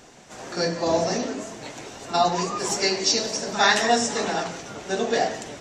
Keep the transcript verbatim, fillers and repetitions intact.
Good bowling. I'll leave the state champs and finalists in a little bit.